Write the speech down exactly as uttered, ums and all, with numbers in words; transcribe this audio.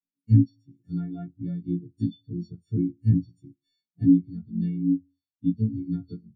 entity, and I like the idea that digital is a free entity, and you can have a name. You don't even have to